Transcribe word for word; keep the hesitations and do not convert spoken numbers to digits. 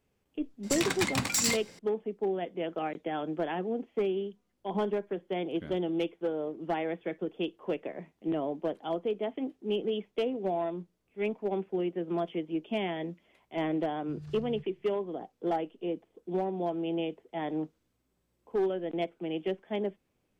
It basically makes most people let their guard down, but I won't say one hundred percent it's okay. going to make the virus replicate quicker. No, but I'll say definitely stay warm, drink warm fluids as much as you can, and um, even if it feels like, like it's warm one minute and cooler the next minute, just kind of